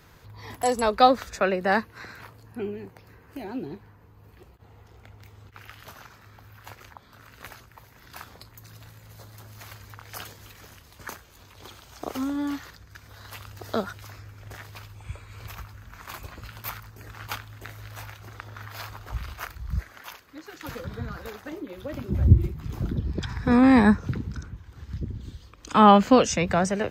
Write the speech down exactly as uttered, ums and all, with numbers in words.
There's no golf trolley there. Oh, yeah, I'm there. Uh, ugh. This looks like it would have been like a little venue, wedding venue. Oh yeah. Oh, unfortunately, guys, it looks